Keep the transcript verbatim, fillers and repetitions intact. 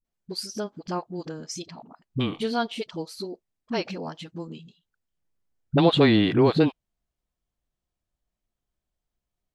不是政府照顾的系统嘛，嗯，就算去投诉，他也可以完全不理你。那么，所以如果是